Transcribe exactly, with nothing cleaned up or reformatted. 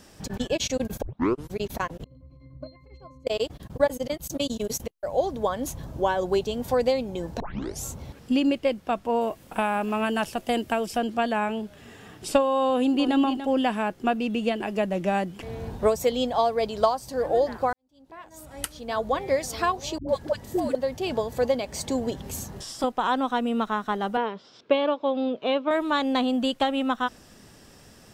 to be issued for every family. But officials say residents may use their old ones while waiting for their new passes. Limited pa po, uh, mga nasa ten thousand pa lang. So, hindi naman po lahat mabibigyan agad-agad. Rosaline already lost her old quarantine pass. She now wonders how she will put food on their table for the next two weeks. So, paano kami makakalabas? Pero kung ever man na hindi kami makakalabas,